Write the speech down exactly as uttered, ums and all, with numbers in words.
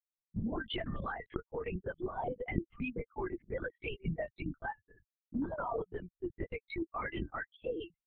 More generalized recordings of live and pre-recorded real estate investing classes, not all of them specific to Arden Arcade,